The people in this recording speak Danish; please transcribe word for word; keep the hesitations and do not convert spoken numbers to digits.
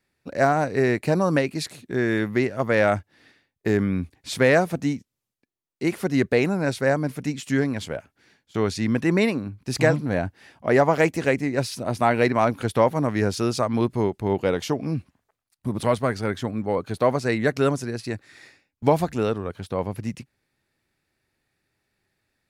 er, øh, kan noget magisk øh, ved at være øh, svære, fordi ikke fordi at banerne er svære, men fordi styringen er svær, så at sige. Men det er meningen. Det skal mm-hmm. den være. Og jeg var rigtig, rigtig... Jeg har snakket rigtig meget om Christoffer, når vi har siddet sammen ude på, på redaktionen, på Trodsparks-redaktionen, hvor Christoffer sagde, jeg glæder mig til det, jeg siger, hvorfor glæder du dig, Christoffer? Fordi de